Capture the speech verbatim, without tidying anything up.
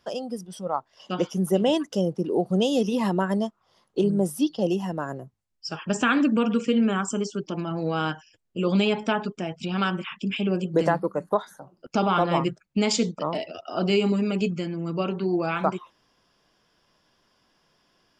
انجز بسرعة. صح لكن زمان كانت الأغنية ليها معنى، مم. المزيكا ليها معنى. صح. بس عندك برضو فيلم عسل اسود، طب ما هو الاغنيه بتاعته بتاعت ريهام عبد الحكيم حلوه جدا. بتاعته كانت تحفة. طبعا طبعا. بتناشد اه قضيه مهمه جدا. وبرضو عندك صح.